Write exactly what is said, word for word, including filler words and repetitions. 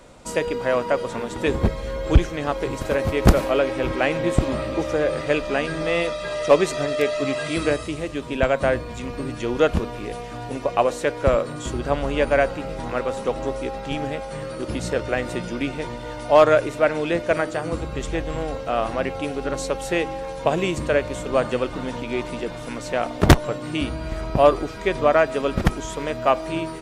की भयावहता को समझते हुए पुलिस ने यहाँ पे इस तरह की एक अलग हेल्पलाइन भी शुरू की। उस हेल्पलाइन में चौबीस घंटे पूरी टीम रहती है जो कि लगातार जिनको भी ज़रूरत होती है उनको आवश्यक सुविधा मुहैया कराती है। हमारे पास डॉक्टरों की एक टीम है जो कि इस हेल्पलाइन से जुड़ी है। और इस बारे में उल्लेख करना चाहूँगा कि पिछले दिनों हमारी टीम की तरफ सबसे पहली इस तरह की शुरुआत जबलपुर में की गई थी जब समस्या वहाँ पर थी, और उसके द्वारा जबलपुर उस समय काफ़ी